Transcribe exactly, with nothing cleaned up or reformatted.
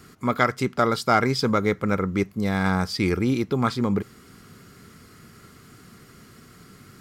Mekar Cipta Lestari sebagai penerbitnya Siri itu masih memberi